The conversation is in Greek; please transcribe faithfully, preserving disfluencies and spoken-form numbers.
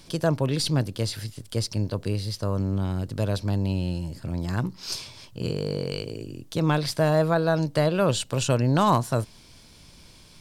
και ήταν πολύ σημαντικές οι φοιτητικές κινητοποιήσεις τον, την περασμένη χρονιά ε, και μάλιστα έβαλαν τέλος προσωρινό θα...